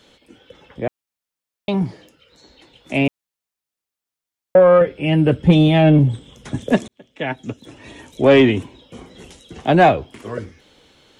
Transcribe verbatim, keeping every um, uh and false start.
And in the pen, kind of waiting. I know. Three.